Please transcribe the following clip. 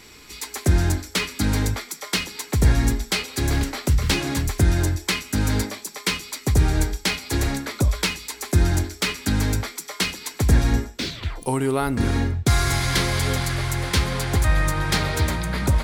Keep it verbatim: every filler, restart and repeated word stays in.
Audiolandia.